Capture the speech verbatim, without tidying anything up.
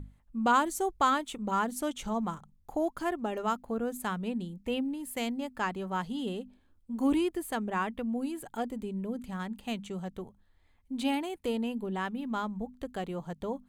બારસો પાંચ બારસો છમાં ખોખર બળવાખોરો સામેની તેમની સૈન્ય કાર્યવાહીએ ઘુરિદ સમ્રાટ મુઈઝ અદ દીનનું ધ્યાન ખેંચ્યું હતું, જેણે તેને ગુલામીમાં મુક્ત કર્યો હતો.